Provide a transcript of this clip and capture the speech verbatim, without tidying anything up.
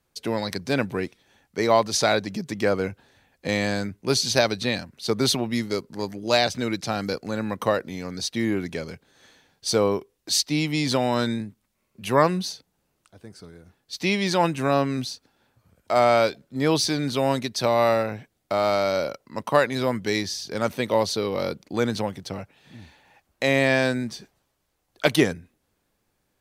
during like a dinner break, they all decided to get together and let's just have a jam. So this will be the, the last noted time that Lennon and McCartney are in the studio together. So Stevie's on drums. I think so, yeah. Stevie's on drums. Uh, Nielsen's on guitar. Uh, McCartney's on bass. And I think also uh, Lennon's on guitar. Mm. And again,